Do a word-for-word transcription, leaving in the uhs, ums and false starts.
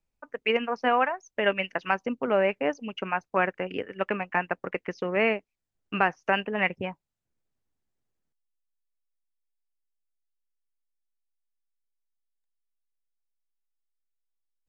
te piden doce horas, pero mientras más tiempo lo dejes, mucho más fuerte. Y es lo que me encanta porque te sube bastante la energía.